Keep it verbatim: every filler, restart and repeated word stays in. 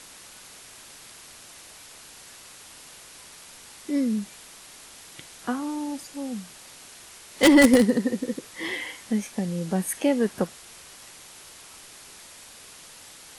うん。ああ、そう。確かにバスケ部と